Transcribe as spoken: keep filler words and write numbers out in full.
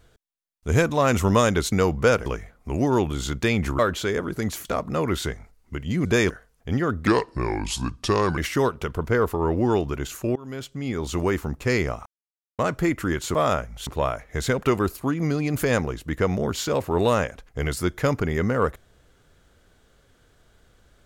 The headlines remind us no better. The world is a danger. Hard say everything's stopped noticing, but you, Dale, and your gut knows that time is short to prepare for a world that is four missed meals away from chaos. My Patriot Supply has helped over three million families become more self-reliant and is the company America